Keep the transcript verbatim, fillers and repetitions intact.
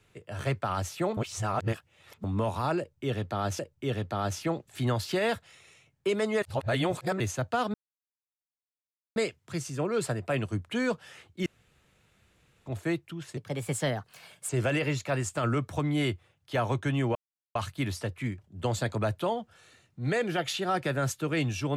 réparation, puis ça morale et réparation, et réparation financière. Emmanuel Traillon réclame sa part, mais précisons-le, ça n'est pas une rupture. Il qu'on fait tous ses prédécesseurs. C'est Valéry Giscard d'Estaing, le premier qui a reconnu au harki le statut d'ancien combattant. Même Jacques Chirac avait instauré une journée